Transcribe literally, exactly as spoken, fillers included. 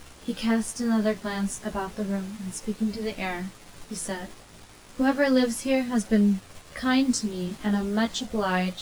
He cast another glance about the room, and speaking to the air, he said, "Whoever lives here has been kind to me, and I'm much obliged